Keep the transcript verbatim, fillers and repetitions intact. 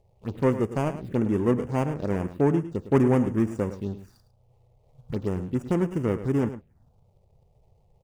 And towards the top, it's going to be a little bit hotter at around forty to forty-one degrees Celsius. Again, these temperatures are pretty important.